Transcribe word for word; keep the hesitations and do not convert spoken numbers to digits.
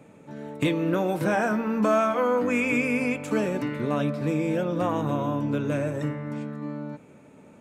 In November we tripped lightly along the ledge.